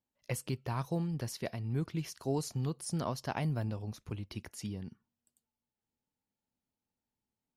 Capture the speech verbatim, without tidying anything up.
Es geht darum, dass wir einen möglichst großen Nutzen aus der Einwanderungspolitik ziehen.